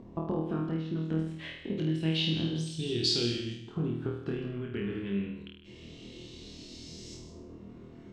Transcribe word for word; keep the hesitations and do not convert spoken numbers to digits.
whole foundation of this organisation is. Yeah, so twenty fifteen, we'd been living in